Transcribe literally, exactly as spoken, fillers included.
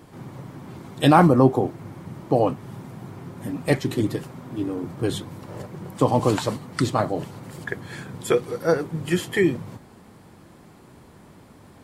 And I'm a local, born and educated, you know, person. So Hong Kong is, is my home. Okay. So uh, just to